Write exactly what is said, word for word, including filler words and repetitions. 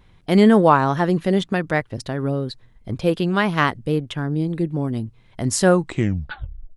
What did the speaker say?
And in a while, having finished my breakfast, I rose, and taking my hat, bade Charmian good morning, and so came